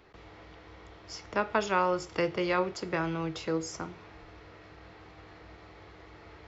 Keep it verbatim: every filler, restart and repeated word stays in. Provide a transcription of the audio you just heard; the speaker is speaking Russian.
всегда пожалуйста это я у тебя научился